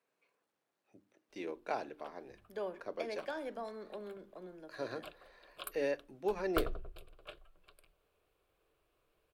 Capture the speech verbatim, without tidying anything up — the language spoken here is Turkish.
diyor galiba hani. Doğru. Kabaca. Evet galiba onun onun onun lafı. e, bu hani